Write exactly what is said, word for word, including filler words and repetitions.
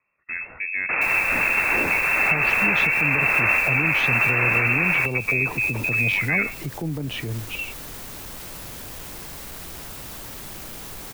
Àustria s'ha convertit en un centre de reunions de la política internacional i convencions.